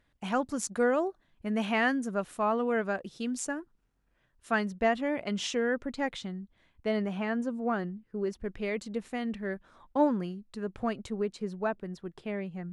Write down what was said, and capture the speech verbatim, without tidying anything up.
A helpless girl in the hands of a follower of ahimsa finds better and surer protection than in the hands of one who is prepared to defend her only to the point to which his weapons would carry him.